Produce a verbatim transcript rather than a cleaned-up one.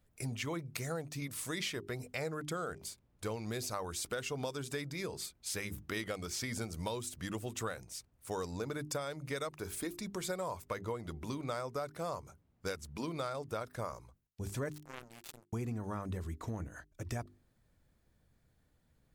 Enjoy guaranteed free shipping and returns. Don't miss our special Mother's Day deals. Save big on the season's most beautiful trends. For a limited time, get up to fifty percent off by going to Blue Nile dot com. That's Blue Nile dot com. With threats waiting around every corner, adapt.